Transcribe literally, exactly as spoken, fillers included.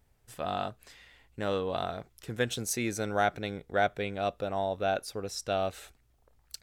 uh, you know, uh, convention season wrapping wrapping up and all of that sort of stuff.